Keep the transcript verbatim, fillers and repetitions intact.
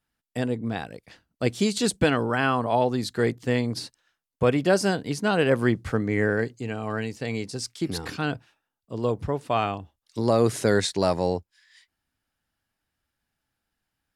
enigmatic. Like, he's just been around all these great things, but he doesn't, he's not at every premiere, you know, or anything. He just keeps no. kind of a low profile. Low thirst level.